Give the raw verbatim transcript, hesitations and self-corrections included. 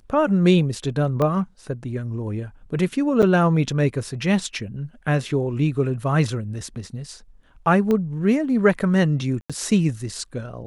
"Pardon me, Mister Dunbar," said the young lawyer, "but if you will allow me to make a suggestion, as your legal adviser in this business, I would really recommend you to see this girl.